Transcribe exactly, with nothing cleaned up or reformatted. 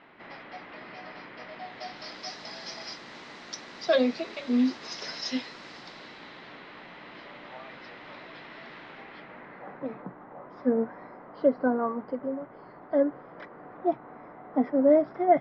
Sorry, I can't get me. Yeah, so it's just a normal T V now. Um, yeah, let's go there.